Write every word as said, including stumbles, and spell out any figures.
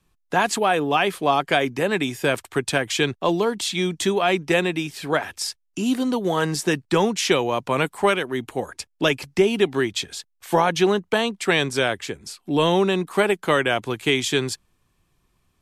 That's why LifeLock Identity Theft Protection alerts you to identity threats, even the ones that don't show up on a credit report, like data breaches, fraudulent bank transactions, loan and credit card applications,